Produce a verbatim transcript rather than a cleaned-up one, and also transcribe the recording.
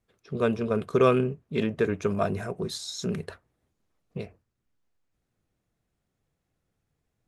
중간중간 그런 일들을 좀 많이 하고 있습니다. 예.